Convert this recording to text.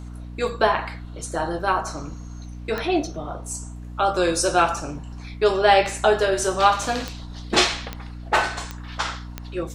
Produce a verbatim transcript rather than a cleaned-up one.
Your back is that of Aten. Your handbars are those of Aten. Your legs are those of Aten. Your